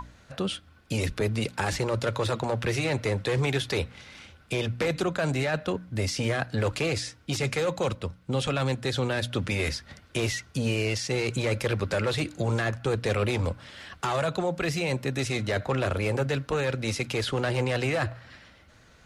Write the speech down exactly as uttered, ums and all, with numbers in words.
y después hacen otra cosa como presidente. Entonces, mire usted, el Petro candidato decía lo que es y se quedó corto. No solamente es una estupidez, es y es eh, y hay que reputarlo así, un acto de terrorismo. Ahora como presidente, es decir, ya con las riendas del poder, dice que es una genialidad.